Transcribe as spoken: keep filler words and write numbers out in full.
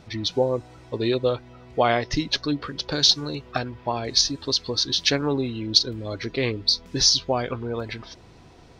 choose one or the other, why I teach blueprints personally, and why C plus plus is generally used in larger games. This is why Unreal Engine